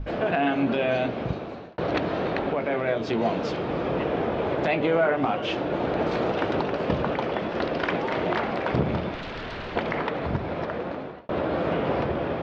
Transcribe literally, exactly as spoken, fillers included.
and uh, whatever else you want. Thank you very much.